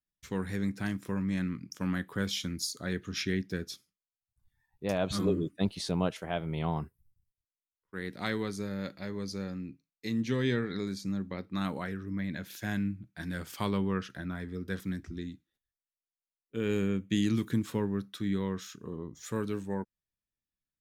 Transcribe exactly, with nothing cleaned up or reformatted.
for having time for me and for my questions. I appreciate it. Yeah, absolutely. Um, Thank you so much for having me on. Great. I was a I was an enjoyer, a listener, but now I remain a fan and a follower, and I will definitely uh, be looking forward to your uh, further work.